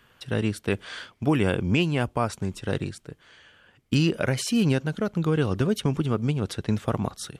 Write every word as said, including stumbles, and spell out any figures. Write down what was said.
террористы, более-менее опасные террористы. И Россия неоднократно говорила, давайте мы будем обмениваться этой информацией.